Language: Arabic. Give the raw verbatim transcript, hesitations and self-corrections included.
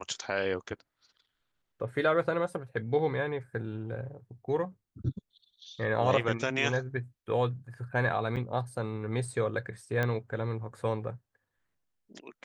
ماتشات حقيقية وكده. طب في لعبة تانية مثلا بتحبهم يعني في ال- في الكورة؟ يعني أعرف لعيبة إن في تانية. ناس بتقعد تتخانق على مين أحسن، ميسي ولا كريستيانو والكلام الهكسان ده.